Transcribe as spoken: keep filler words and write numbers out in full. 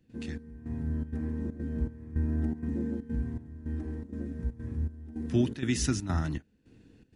이렇게 putevi saznanja.